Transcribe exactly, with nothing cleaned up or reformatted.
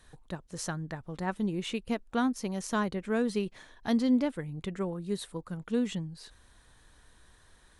Walked up the sun-dappled avenue, she kept glancing aside at Rosie and endeavouring to draw useful conclusions.